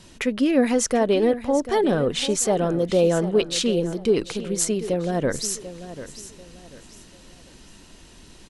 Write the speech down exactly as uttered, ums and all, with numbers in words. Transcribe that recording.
Tregear has got in at Polpenno, she said on the day on which she and the Duke had received their letters.